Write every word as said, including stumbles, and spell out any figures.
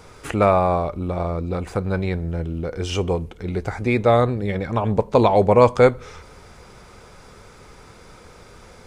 للفنانين الجدد اللي تحديدا يعني أنا عم بطلع وبراقب